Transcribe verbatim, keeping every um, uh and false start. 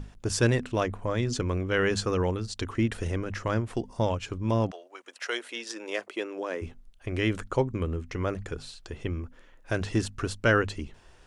The Senate likewise, among various other honours, decreed for him a triumphal arch of marble with trophies in the Appian Way, and gave the cognomen of Germanicus to him and his prosperity.